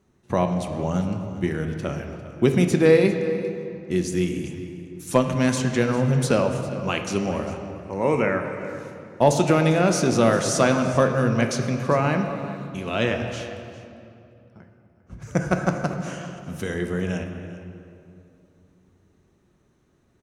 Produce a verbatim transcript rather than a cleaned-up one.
Problems one beer at a time. With me today is the Funkmaster General himself, Mike Zamora. Hello there. Also joining us is our silent partner in Mexican crime, Eli Ash. Hi. Very, very nice.